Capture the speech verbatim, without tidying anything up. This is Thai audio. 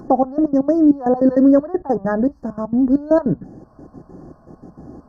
ตอนนี้มึงยังไม่มีอะไรเลยมึงยังไม่ได้แต่งงานด้วยซ้ำเพื่อน